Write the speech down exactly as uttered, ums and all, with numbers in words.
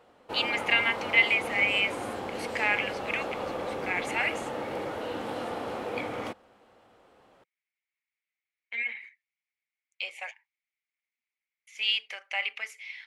Y nuestra naturaleza es buscar los grupos, buscar, ¿sabes? Exacto. Sí, total. Y pues